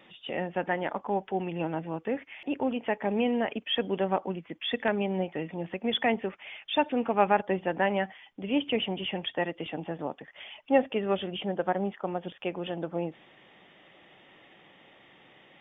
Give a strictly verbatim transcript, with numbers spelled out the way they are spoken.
zadania około pół miliona złotych i ulica Kamienna i przebudowa ulicy Przykamiennej, to jest wniosek mieszkańców, szacunkowa wartość zadania dwieście osiemdziesiąt cztery tysiące złotych. Wnioski złożyliśmy do Warmińsko-Mazurskiego Urzędu Województwa